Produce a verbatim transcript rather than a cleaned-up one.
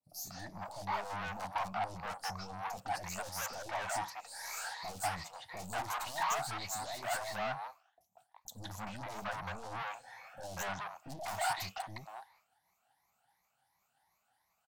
Sie ein paar mehr in ein paar Mailboxen und ein bisschen was geil aussieht. Also, da würde ich tatsächlich jetzt ehrlich sagen, würde ich mir lieber jemanden holen, äh, so eine Innenarchitektur,